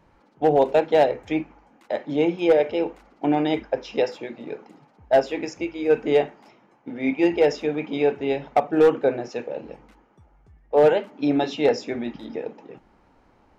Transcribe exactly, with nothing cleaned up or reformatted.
वो होता क्या है, ट्रिक यही है कि उन्होंने एक अच्छी एसईओ की होती है। एसईओ किसकी की होती है, वीडियो की एसईओ भी की होती है अपलोड करने से पहले, और इमेज की एसईओ भी की होती है।